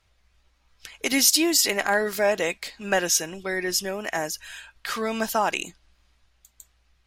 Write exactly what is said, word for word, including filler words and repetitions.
It is used in Ayurvedic medicine where it is known as "Kurumathati".